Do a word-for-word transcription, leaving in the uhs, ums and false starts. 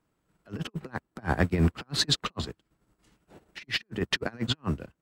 A little black bag in Klaus's closet. She showed it to Alexander.